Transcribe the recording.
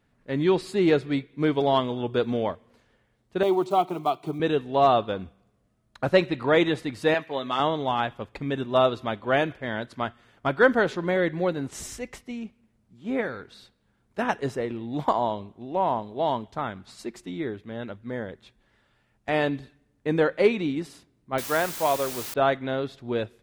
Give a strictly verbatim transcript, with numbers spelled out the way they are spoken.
And you'll see as we move along a little bit more. Today we're talking about committed love, and I think the greatest example in my own life of committed love is my grandparents. My, my grandparents were married more than sixty years. That is a long, long, long time. sixty years, man, of marriage. And in their eighties, my grandfather was diagnosed with